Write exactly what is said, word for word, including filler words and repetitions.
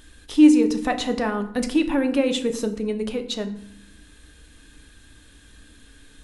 Kezia to fetch her down and keep her engaged with something in the kitchen.